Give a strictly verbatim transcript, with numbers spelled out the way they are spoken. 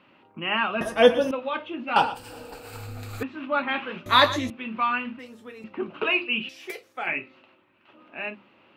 Now, let's open the watches up. This is what happens. Archie's been buying things when he's completely shit-faced. And